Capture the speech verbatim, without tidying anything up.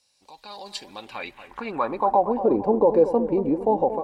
國家安全問題，佢認為美國國會去年通過嘅芯片與科學法